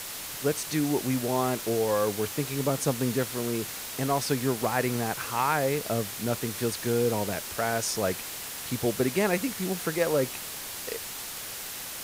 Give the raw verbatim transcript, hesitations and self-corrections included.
let's do what we want, or we're thinking about something differently. And also you're riding that high of nothing feels good, all that press, like people. But again, I think people forget, like,